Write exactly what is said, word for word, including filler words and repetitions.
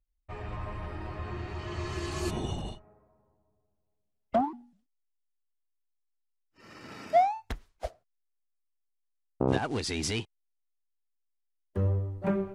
That was easy.